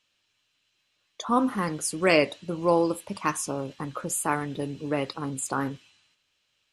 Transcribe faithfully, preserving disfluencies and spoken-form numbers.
Tom Hanks read the role of Picasso and Chris Sarandon read Einstein.